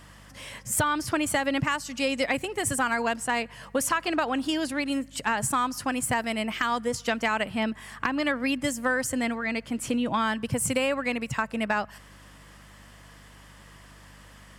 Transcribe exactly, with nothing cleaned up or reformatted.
Psalms twenty-seven, and Pastor Jay, I think this is on our website, was talking about when he was reading uh, Psalms twenty-seven and how this jumped out at him. I'm going to read this verse, and then we're going to continue on, because today we're going to be talking about